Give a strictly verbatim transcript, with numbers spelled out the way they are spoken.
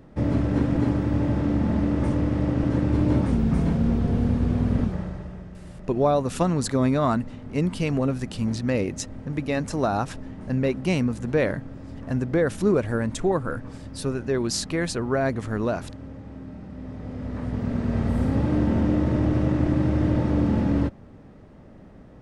But while the fun was going on, in came one of the king's maids, and began to laugh and make game of the bear. And the bear flew at her and tore her, so that there was scarce a rag of her left.